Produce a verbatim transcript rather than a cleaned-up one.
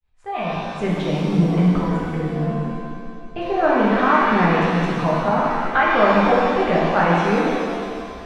Say, said Jane with impulsive goodwill, if you're only half married to Mister Cocker, I'm going to hold the figure, fight you.